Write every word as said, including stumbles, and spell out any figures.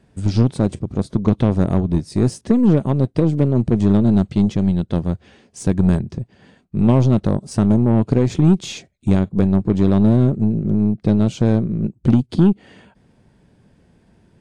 wrzucać po prostu gotowe audycje, z tym, że one też będą podzielone na pięciominutowe segmenty. Można to samemu określić, jak będą podzielone te nasze pliki,